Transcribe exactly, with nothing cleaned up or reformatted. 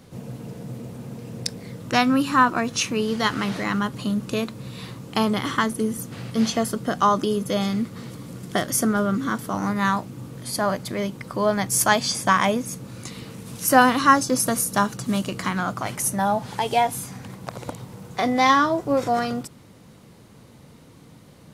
Then we have our tree that my grandma painted, and it has these, and she also put all these in, but some of them have fallen out, so it's really cool, and it's slice size. So it has just this stuff to make it kind of look like snow, I guess. And now we're going to